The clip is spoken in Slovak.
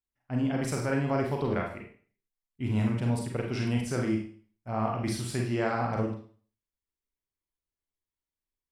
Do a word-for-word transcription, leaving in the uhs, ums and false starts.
ani aby sa zverejňovali fotografie ich nehnuteľnosti, pretože nechceli, aby susedia